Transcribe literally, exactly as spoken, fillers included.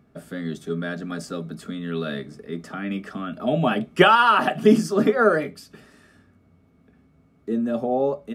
my fingers to imagine myself between your legs. A tiny con. Oh my God, these lyrics. In the hole. In